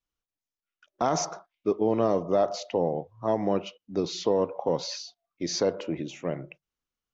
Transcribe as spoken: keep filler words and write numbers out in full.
"Ask the owner of that store how much the sword costs," he said to his friend.